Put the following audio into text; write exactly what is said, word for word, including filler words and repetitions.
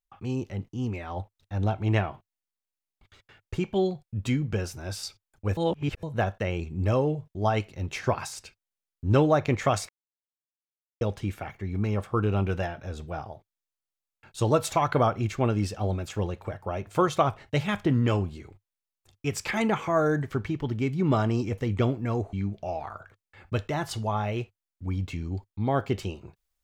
me an email and let me know. People do business with people that they know, like, and trust. Know, like, and trust loyalty factor. You may have heard it under that as well. So let's talk about each one of these elements really quick, right? First off, they have to know you. It's kind of hard for people to give you money if they don't know who you are. But that's why we do marketing.